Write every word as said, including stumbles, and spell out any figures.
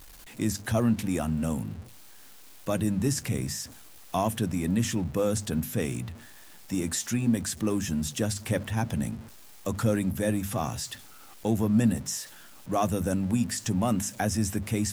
is currently unknown. But in this case, after the initial burst and fade, the extreme explosions just kept happening, occurring very fast, over minutes, rather than weeks to months as is the case